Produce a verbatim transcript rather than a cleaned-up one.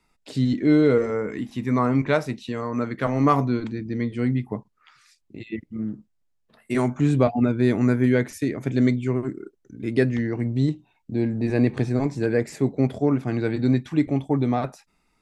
qui, eux, euh, et qui étaient dans la même classe et qui en avaient carrément marre de, de- des mecs du rugby, quoi. Et, et en plus, bah, on avait, on avait eu accès, en fait, les mecs du, ru- les gars du rugby de- des années précédentes, ils avaient accès au contrôle, enfin, ils nous avaient donné tous les contrôles de maths.